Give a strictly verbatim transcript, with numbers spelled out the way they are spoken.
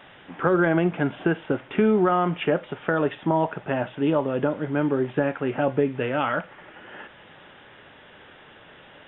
programming consists of two ROM chips of fairly small capacity, although I don't remember exactly how big they are.